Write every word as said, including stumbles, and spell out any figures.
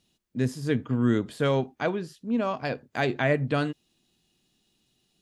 This is a group. So I was, you know, I, I, I had done